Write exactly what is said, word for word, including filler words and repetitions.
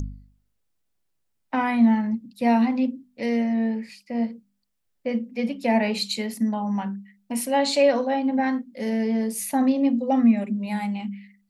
Aynen. Ya hani e, işte de- dedik ya arayış içerisinde olmak. Mesela şey olayını ben e, samimi bulamıyorum yani.